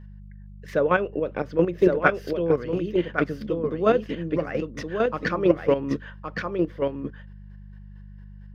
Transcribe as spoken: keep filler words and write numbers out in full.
So I want us when we think so about I, story, when we think about because story, the, the words that you write the, the words are coming write, from are coming from